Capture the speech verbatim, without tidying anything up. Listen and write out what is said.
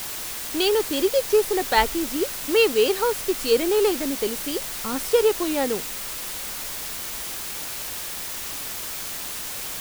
నేను తిరిగిచ్చేసిన ప్యాకేజీ మీ వేర్హౌస్కి చేరనే లేదని తెలిసి ఆశ్చర్యపోయాను.